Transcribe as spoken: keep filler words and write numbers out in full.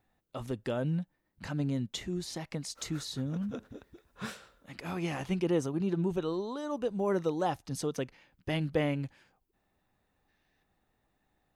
of the gun coming in two seconds too soon. Like, oh yeah, I think it is. Like, we need to move it a little bit more to the left. And so it's like bang, bang,